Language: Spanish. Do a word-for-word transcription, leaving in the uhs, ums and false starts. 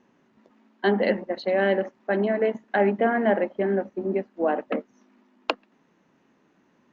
Antes de la llegada de los españoles habitaban la región los indios huarpes.